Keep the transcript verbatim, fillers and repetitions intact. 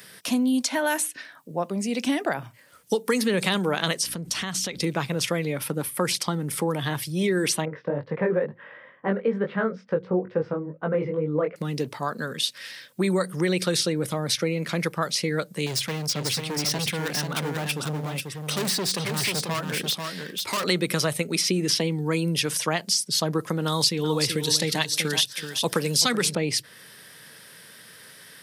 Can you tell us what brings you to Canberra? What brings me to Canberra, and it's fantastic to be back in Australia for the first time in four and a half years thanks to, to COVID, um, is the chance to talk to some amazingly like-minded partners. We work really closely with our Australian counterparts here at the Australian Cybersecurity Centre, um, Abu Ghash was one of my closest international partners, partners, partly because I think we see the same range of threats, the cyber criminality all the way through to state actors operating in cyberspace.